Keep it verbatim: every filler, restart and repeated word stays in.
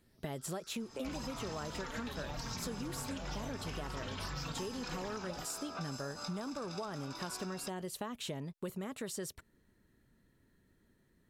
Beds let you individualize your comfort, so you sleep better together. J D Power ranks Sleep Number number one in customer satisfaction with mattresses